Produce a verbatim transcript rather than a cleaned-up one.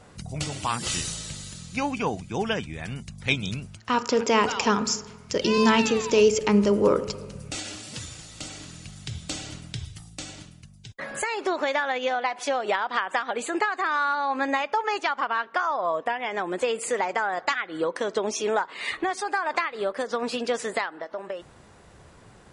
空中巴士，悠悠游乐园陪您。After that comes the United States and the world. 再度回到了悠悠 Live Show 摇爬藏好利森套套，我们来东北角爬爬 Go。当然呢，我们这一次来到了大理游客中心了。那说到了大理游客中心，就是在我们的东北。